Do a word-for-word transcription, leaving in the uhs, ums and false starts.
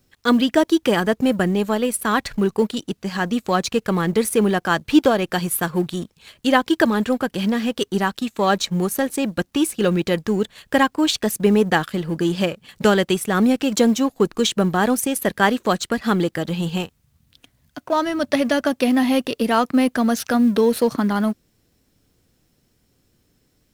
America की क़यादत में बनने वाले साठ मुल्कों की इत्तेहादी फौज के कमांडर से मुलाकात भी दौरे का हिस्सा होगी। इराकी कमांडरों का कहना है कि इराकी फौज मोसल से बत्तीस किलोमीटर दूर कराकोश कस्बे में दाखिल हो गई है। दौलत इस्लामिया के जंगजू खुदकुश बमबारों से सरकारी फौज पर हमले कर रहे हैं। अक़वाम मुत्तहिदा का कहना है कि इराक में कम अज़ कम दो सौ खानदानों